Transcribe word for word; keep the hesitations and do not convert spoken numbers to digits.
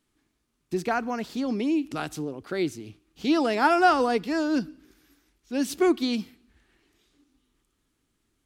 Does God want to heal me? That's a little crazy. Healing, I don't know, like, uh, it's spooky.